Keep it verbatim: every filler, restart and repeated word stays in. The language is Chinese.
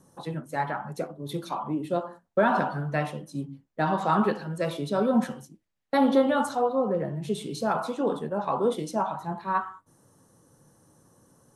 这种家长的角度去考虑，说不让小朋友带手机，然后防止他们在学校用手机。但是真正操作的人呢是学校。其实我觉得好多学校好像他